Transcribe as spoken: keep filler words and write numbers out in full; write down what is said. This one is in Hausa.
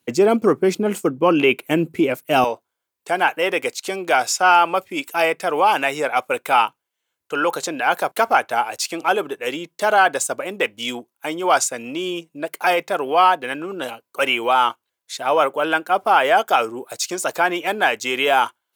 Nigerian Professional Football League N P F L tana ɗaya daga cikin gasa mafi ƙayatarwa a nahiyar Afirka. Tun lokacin da aka kafa ta a cikin alif da ɗari tara da saba'in da biyu, an yi wasanni na ƙayatarwa da na nuna ƙwarewa. Sha'awar ƙwallon ƙafa ya ƙaru a cikin tsakanin 'yan Najeriya,